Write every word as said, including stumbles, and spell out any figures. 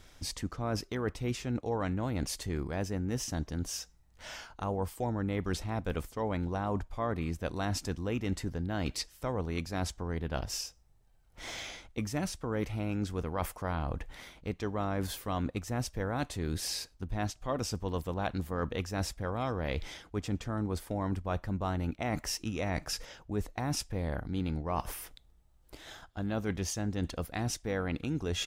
to cause irritation or annoyance to, as in this sentence. Our former neighbor's habit of throwing loud parties that lasted late into the night thoroughly exasperated us. Exasperate hangs with a rough crowd. It derives from exasperatus, the past participle of the Latin verb exasperare, which in turn was formed by combining ex, ex, with asper, meaning rough. Another descendant of asper in English